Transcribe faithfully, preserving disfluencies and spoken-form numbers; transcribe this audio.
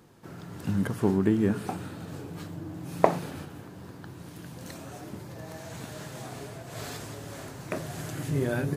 ఇంకా ఫుడ్ ही है। यार